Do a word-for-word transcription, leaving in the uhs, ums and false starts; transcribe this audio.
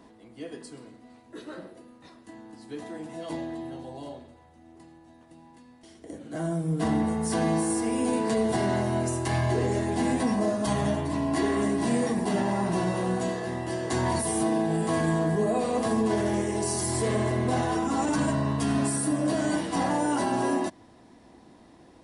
and give it to Him. It's victory in Him and Him alone. And I'm running to the secret place where you are, where you are. I see you all the way, so my heart, so my heart.